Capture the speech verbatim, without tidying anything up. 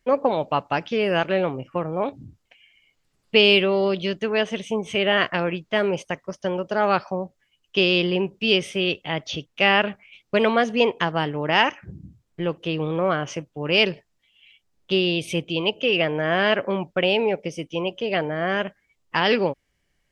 Uno como papá quiere darle lo mejor, ¿no? Pero yo te voy a ser sincera, ahorita me está costando trabajo que él empiece a checar, bueno, más bien a valorar lo que uno hace por él, que se tiene que ganar un premio, que se tiene que ganar algo.